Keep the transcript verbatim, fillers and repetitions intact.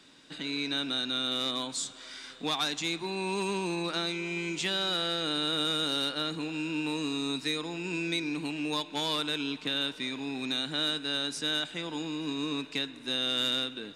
حين مناص وعجبوا أن جاءهم منذر منهم وقال الكافرون هذا ساحر كذاب